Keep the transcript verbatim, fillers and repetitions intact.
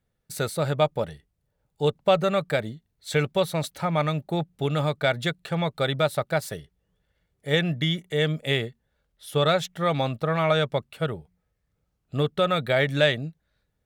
ଶେଷ ହେବା ପରେ, ଉତ୍ପାଦନକାରୀ ଶିଳ୍ପସଂସ୍ଥାମାନଙ୍କୁ ପୁନଃକାର୍ଯ୍ୟକ୍ଷମ କରିବା ସକାଶେ ଏନ୍ ଡି ଏମ୍ ଏ ସ୍ୱରାଷ୍ଟ୍ର ମନ୍ତ୍ରଣାଳୟ ପକ୍ଷରୁ ନୂତନ ଗାଇଡ୍‌ଲାଇନ